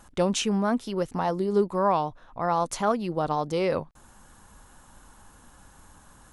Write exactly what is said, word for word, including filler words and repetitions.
Don't you monkey with my Lulu girl, or I'll tell you what I'll do."